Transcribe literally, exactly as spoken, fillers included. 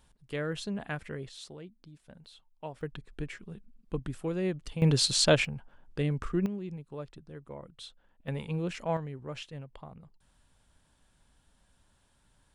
The garrison, after a slight defense, offered to capitulate, but before they obtained a cessation, they imprudently neglected their guards, and the English army rushed in upon them.